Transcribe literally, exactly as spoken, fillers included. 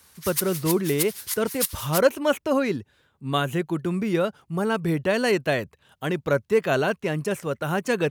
पत्र जोडले तर ते फारच मस्त होईल. माझे कुटुंबीय मला भेटायला येतायत आणि प्रत्येकाला त्यांच्या स्वतःच्या